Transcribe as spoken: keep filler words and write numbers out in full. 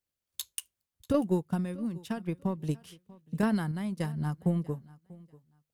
Togo, Cameroon, Chad Republic, Ghana, Niger na Congo.